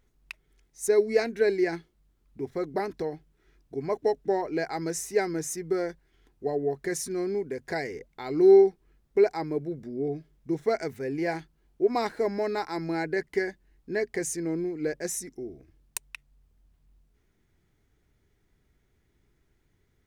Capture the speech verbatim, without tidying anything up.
Se wuiadrelia, ɖoƒe gbãtɔ, gomekpɔkpɔ le ame sia ame si be wòawɔ kesinɔnu ɖekae alo kple ame bubuwo. Ɖoƒe evelia, womaxe mɔ na ame aɖeke ne kesinɔnu le esi o.